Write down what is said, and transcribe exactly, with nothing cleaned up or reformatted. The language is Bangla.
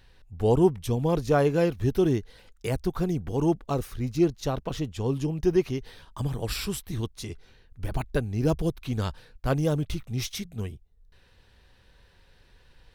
বরফ জমার জায়গার ভেতরে এতখানি বরফ আর ফ্রিজের চারপাশে জল জমতে দেখে আমার অস্বস্তি হচ্ছে। ব্যাপারটা নিরাপদ কিনা তা নিয়ে আমি ঠিক নিশ্চিত নই।